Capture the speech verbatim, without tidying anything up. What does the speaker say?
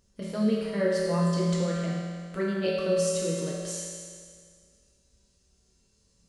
The filmy curves wafted toward him, bringing it close to his lips.